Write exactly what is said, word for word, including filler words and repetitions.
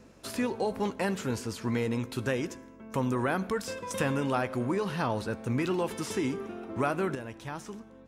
Still open entrances remaining to date, from the ramparts standing like a wheelhouse at the middle of the sea rather than a castle